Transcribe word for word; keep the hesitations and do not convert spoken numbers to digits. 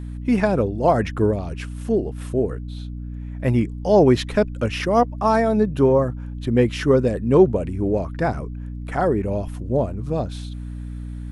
He had a large garage full of Fords, and he always kept a sharp eye on the door to make sure that nobody who walked out carried off one of us.